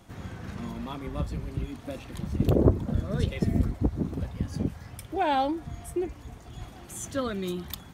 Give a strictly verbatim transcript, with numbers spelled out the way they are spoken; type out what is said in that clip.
Oh, Mommy loves it when you eat vegetables. Or oh, yeah. Fruit, but yes. Well, it's still in me.